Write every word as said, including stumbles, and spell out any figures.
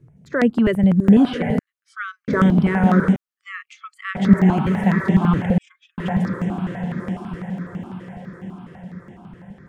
strike you as an admission from John Dowd that Trump's actions might in fact amount to obstruction of justice.